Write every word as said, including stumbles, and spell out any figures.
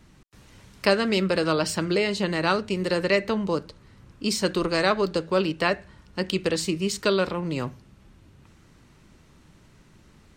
Cada membre de l'Assemblea General tindrà dret a un vot i s'atorgarà vot de qualitat a qui presidisca la reunió.